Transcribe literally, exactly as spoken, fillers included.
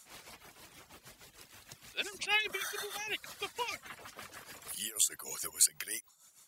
Then I'm trying to be diplomatic. What the fuck? Years ago, there was a great